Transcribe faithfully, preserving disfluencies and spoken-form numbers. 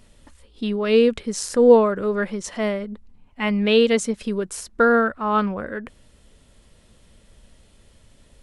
He waved his sword over his head and made as if he would spur onward.